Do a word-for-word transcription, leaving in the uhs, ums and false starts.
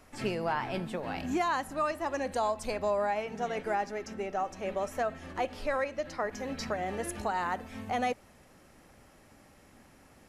to uh, enjoy. Yes, we always have an adult table, right, until they graduate to the adult table. So I carried the tartan trend, this plaid, and I